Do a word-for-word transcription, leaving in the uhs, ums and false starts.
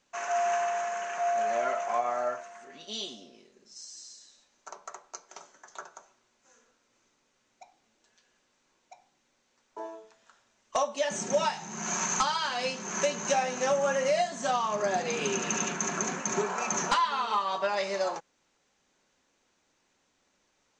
And there are freeze. Oh, guess what? I think I know what it is already. Ah, but I hit a